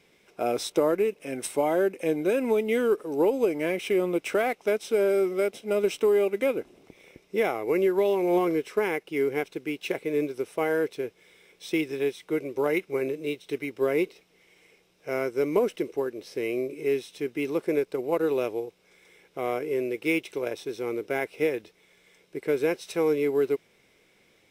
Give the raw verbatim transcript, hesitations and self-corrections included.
uh, started and fired, and then when you're rolling actually on the track, that's uh, that's another story altogether. Yeah, when you're rolling along the track, you have to be checking into the fire to see that it's good and bright when it needs to be bright. Uh, the most important thing is to be looking at the water level uh, in the gauge glasses on the back head, because that's telling you where the